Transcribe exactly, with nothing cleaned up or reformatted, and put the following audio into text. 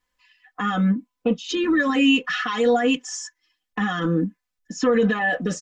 Um, but she really highlights um, sort of the, the